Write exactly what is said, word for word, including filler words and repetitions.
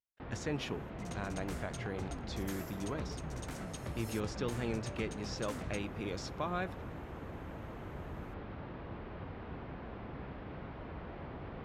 essential uh, manufacturing to the U S. If you're still hanging to get yourself a P S five,